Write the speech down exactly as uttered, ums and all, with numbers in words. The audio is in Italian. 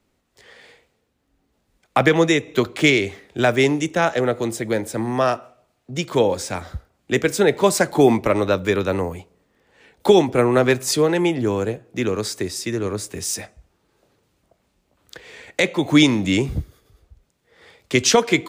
Abbiamo detto che la vendita è una conseguenza, ma di cosa? Le persone cosa comprano davvero da noi? Comprano una versione migliore di loro stessi, di loro stesse. Ecco quindi che ciò che